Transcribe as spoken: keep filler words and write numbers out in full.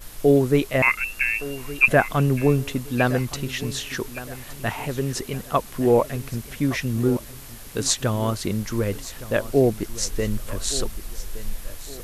All the air, their unwonted lamentations shook, the heavens in uproar and confusion moved, the stars in dread their orbits then forsook.